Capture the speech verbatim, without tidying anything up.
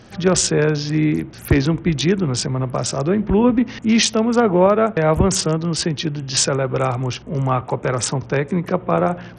A Diocese fez um pedido na semana passada ao Implurb e estamos agora é, avançando no sentido de celebrarmos uma cooperação técnica para